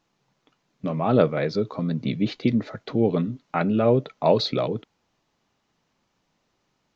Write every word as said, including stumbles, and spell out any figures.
Normalerweise kommen die wichtigen Faktoren Anlaut, Auslaut